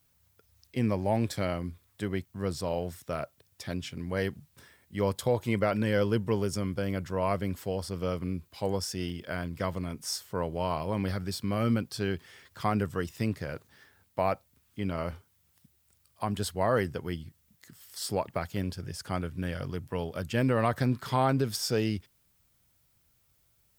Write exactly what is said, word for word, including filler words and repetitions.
in the long term do we resolve that tension where you're talking about neoliberalism being a driving force of urban policy and governance for a while, and we have this moment to kind of rethink it. But, you know, I'm just worried that we slot back into this kind of neoliberal agenda, and I can kind of see